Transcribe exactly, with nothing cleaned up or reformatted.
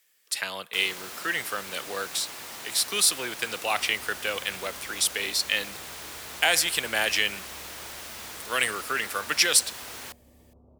Talent, a recruiting firm that works exclusively within the blockchain, crypto, and Web three space. And as you can imagine, running a recruiting firm, but just